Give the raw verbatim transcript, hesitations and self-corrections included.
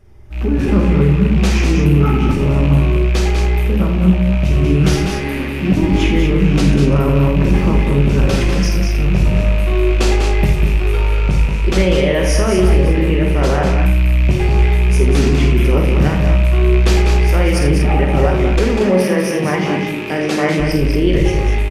Questa provincia però non ci individuavano che comportare questa storia. E beh, era só isso que eu queria falar sobre o TikTok, tá? Só isso que eu queria falar. Eu não vou mostrar as imagens, as imagens inteiras.